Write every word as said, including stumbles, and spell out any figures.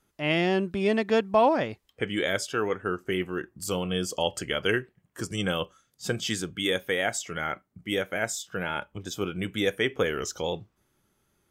and being a good boy. Have you asked her what her favorite zone is altogether? Because, you know, since she's a B F A astronaut, B F astronaut, which is what a new B F A player is called.